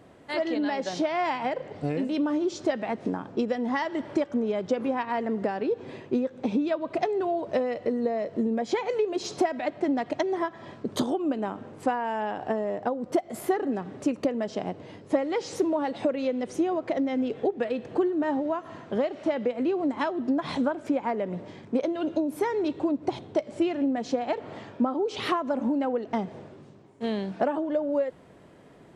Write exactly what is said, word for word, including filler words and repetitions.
في المشاعر اللي ماهيش تبعتنا. إذا هذه التقنية جا بها عالم قاري، هي وكأنه المشاعر اللي مش تابعتنا كأنها تغمنا أو تأثرنا تلك المشاعر. فلاش سموها الحرية النفسية؟ وكأنني أبعد كل ما هو غير تابع لي ونعاود نحضر في عالمي، لأنه الإنسان اللي يكون تحت تأثير المشاعر ماهوش حاضر هنا والآن. راهو لو